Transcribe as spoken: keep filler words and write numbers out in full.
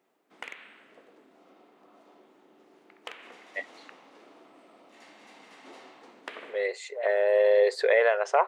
ماشي. آه سؤال أنا صح؟